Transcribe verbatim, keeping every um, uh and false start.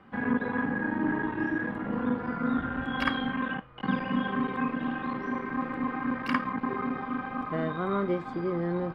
J'avais vraiment décidé de me